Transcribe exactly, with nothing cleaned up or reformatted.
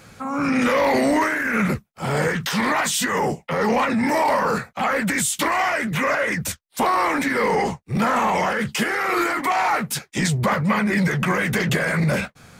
No win! I crush you! I want more! I destroy Great! Found you! Now I kill the Bat! Is Batman in the Great again?